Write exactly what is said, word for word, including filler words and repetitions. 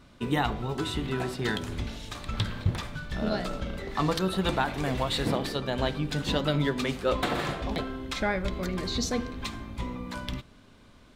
Yeah, what we should do is here. Uh, what? I'm gonna go to the bathroom and wash this off so then like you can show them your makeup. Like, try recording this. Just like